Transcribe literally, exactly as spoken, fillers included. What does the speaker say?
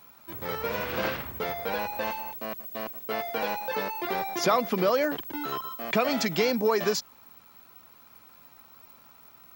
Sound familiar? Coming to Game Boy this